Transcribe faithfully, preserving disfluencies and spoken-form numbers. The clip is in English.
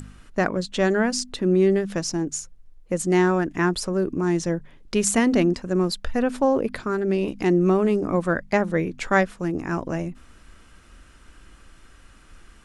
that was generous to munificence is now an absolute miser, descending to the most pitiful economy and moaning over every trifling outlay.